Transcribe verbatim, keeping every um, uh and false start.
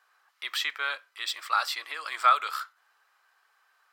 In principe is inflatie een heel eenvoudig